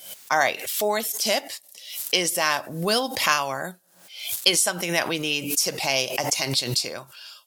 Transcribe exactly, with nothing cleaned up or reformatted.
All right. Fourth tip is that willpower is something that we need to pay attention to.